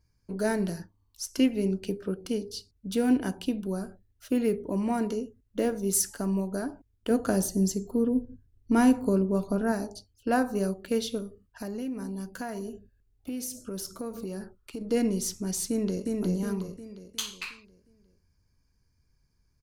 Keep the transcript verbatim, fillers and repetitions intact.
Uganda: Stephen Kiprotich, John Akibwa, Philip Omondi, Davis Kamoga, Dorcas Nzikuru, Michael Wakorach, Flavia Okesho, Halima Nakai, Peace Proscovia ki Dennis Masinde Onyango.